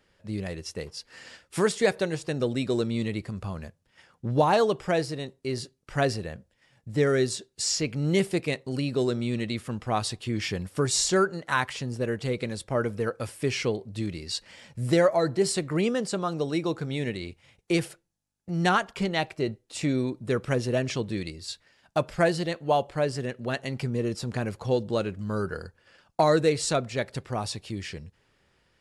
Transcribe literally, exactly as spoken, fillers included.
the United States. First, you have to understand the legal immunity component. While a president is president, there is significant legal immunity from prosecution for certain actions that are taken as part of their official duties. There are disagreements among the legal community if not connected to their presidential duties. A president, while president, went and committed some kind of cold-blooded murder. Are they subject to prosecution?